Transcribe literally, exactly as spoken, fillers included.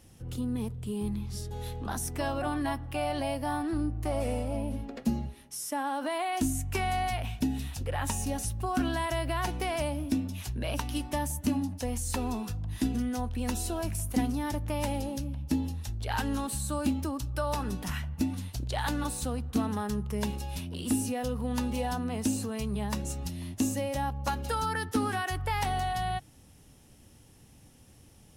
Aquí me tienes, más cabrona que elegante. ¿Sabes qué? Gracias por largarte. Me quitaste un peso, no pienso extrañarte. Ya no soy tu tonta, ya no soy tu amante. Y si algún día me sueñas, será pa' torturarte.